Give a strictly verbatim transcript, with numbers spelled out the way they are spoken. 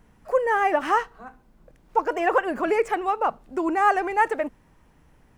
คุณนายเหรอคะปกติแล้วคนอื่นเขาเรียกฉันว่าแบบดูหน้าแล้วไม่น่าจะเป็น